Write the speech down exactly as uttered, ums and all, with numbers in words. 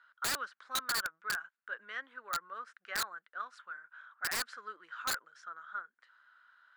I was plumb out of breath, but men who are most gallant elsewhere are absolutely heartless on a hunt.